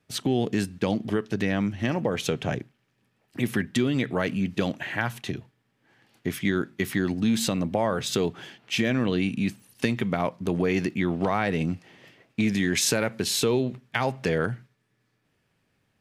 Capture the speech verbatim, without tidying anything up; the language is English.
school is don't grip the damn handlebars so tight. If you're doing it right, you don't have to. If you're if you're loose on the bars, so generally you think about the way that you're riding. Either your setup is so out there